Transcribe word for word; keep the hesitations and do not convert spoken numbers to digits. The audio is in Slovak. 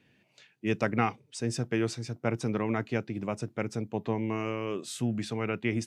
je tak na sedemdesiatpäť až osemdesiat percent rovnaký a tých dvadsať percent potom sú, by som povedal, tie